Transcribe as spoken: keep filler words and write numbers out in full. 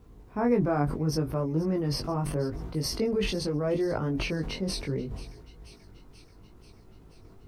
Hagenbach was a voluminous author, distinguished as a writer on church history.